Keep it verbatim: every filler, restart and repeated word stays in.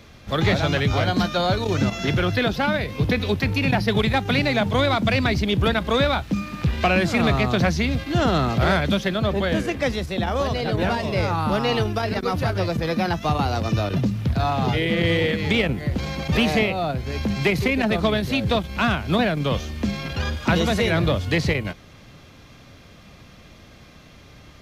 ¿Por qué ahora, son delincuentes? Ahora han matado a algunos. ¿Y pero usted lo sabe? ¿Usted, usted tiene la seguridad plena y la prueba, prema y semiplena prueba para decirme no. que esto es así? No. Ah, entonces no nos puede. Entonces cállese la boca. Ponele un balde, ah. ponele un balde a más falta que se le caen las pavadas cuando habla. Ah, eh, bien. Dice, decenas de jovencitos... Ah, no eran dos. Ah, yo pensé que eran dos. Decenas.